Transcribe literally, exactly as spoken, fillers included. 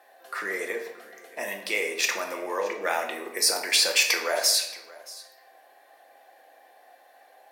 creative, and engaged when the world around you is under such duress.